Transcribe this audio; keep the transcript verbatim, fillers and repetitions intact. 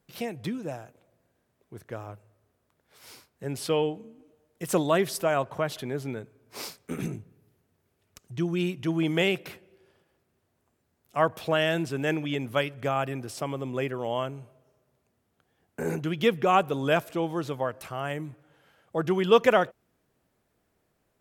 You can't do that with God. And so it's a lifestyle question, isn't it? do we do we make our plans and then we invite God into some of them later on? Do we give God the leftovers of our time? Or do we look at our